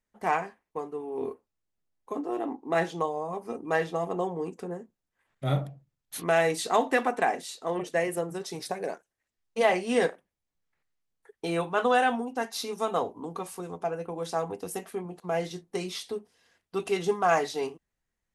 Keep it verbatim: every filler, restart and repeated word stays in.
Tá, quando quando eu era mais nova, mais nova não muito, né, Ah, mas há um tempo atrás, há uns dez anos eu tinha Instagram. E aí, eu mas não era muito ativa não, nunca fui uma parada que eu gostava muito, eu sempre fui muito mais de texto do que de imagem.